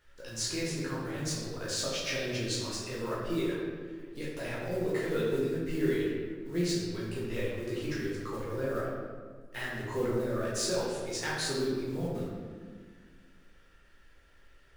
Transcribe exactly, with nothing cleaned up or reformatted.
and scarcely comprehensible as such changes must ever appear, yet they have all occurred within a period recent when compared with the history of the Cordillera, and the Cordillera itself is absolutely modern.